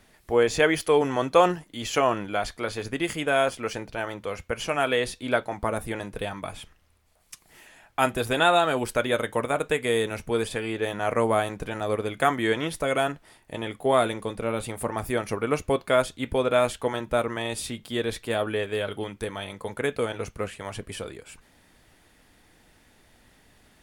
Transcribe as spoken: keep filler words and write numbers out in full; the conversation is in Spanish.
Pues se ha visto un montón y son las clases dirigidas, los entrenamientos personales y la comparación entre ambas. Antes de nada, me gustaría recordarte que nos puedes seguir en arroba entrenador del cambio en Instagram, en el cual encontrarás información sobre los podcasts y podrás comentarme si quieres que hable de algún tema en concreto en los próximos episodios.